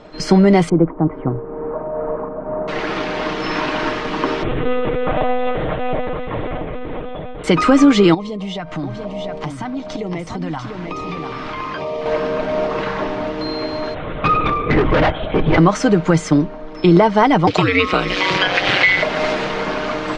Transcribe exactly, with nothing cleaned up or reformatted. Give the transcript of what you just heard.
sont menacés d'extinction. Cet oiseau géant vient du Japon, à cinq mille kilomètres de là. Un morceau de poisson et l'avale avant qu'on le lui vole.